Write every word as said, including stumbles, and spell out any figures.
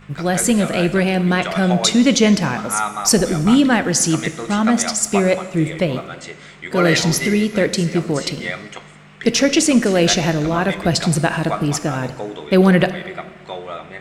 blessing of Abraham might come to the Gentiles, so that we might receive the promised Spirit through faith. Galatians three, thirteen through fourteen. The churches in Galatia had a lot of questions about how to please God. They wanted to